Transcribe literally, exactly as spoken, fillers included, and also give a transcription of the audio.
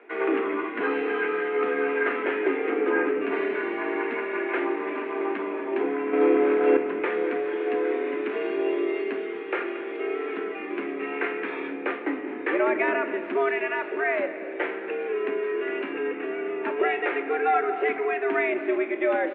I got up this morning and I prayed. I prayed that the good Lord would take away the rain so we could do our